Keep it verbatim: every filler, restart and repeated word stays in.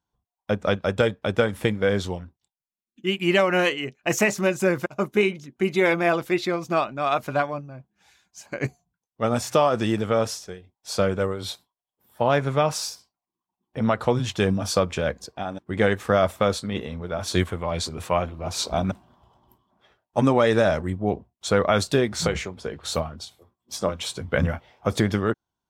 I, I, I don't I don't think there is one. You, you don't want to assessments of, of B G M L officials, not not up for that one, no. So when I started the university, so there was five of us in my college doing my subject, and we go for our first meeting with our supervisor, the five of us, and on the way there we walked. So I was doing social and political science. It's not interesting, but anyway, I was doing the